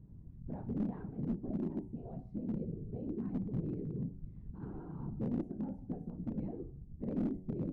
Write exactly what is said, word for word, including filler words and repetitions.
para brilhar, mas não foi bem assim. Eu achei ele bem mais do mesmo. A premissa da situação, primeiro, três estrelas.